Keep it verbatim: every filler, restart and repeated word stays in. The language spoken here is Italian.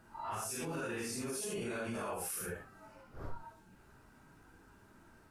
a seconda delle situazioni che la vita offre.